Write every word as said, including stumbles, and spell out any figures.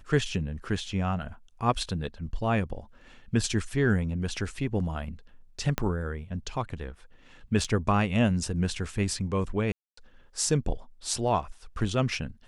Christian and Christiana, obstinate and pliable, Mister Fearing and Mister Feeblemind, temporary and talkative, Mister By-Ends and Mister Facing Both Ways, simple, sloth, presumption,